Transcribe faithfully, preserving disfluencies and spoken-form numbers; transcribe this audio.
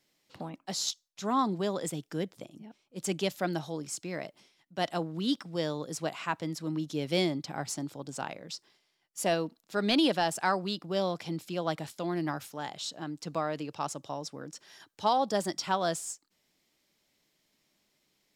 point. A strong will is a good thing. Yep. It's a gift from the Holy Spirit. But a weak will is what happens when we give in to our sinful desires. So for many of us, our weak will can feel like a thorn in our flesh, um, to borrow the Apostle Paul's words. Paul doesn't tell us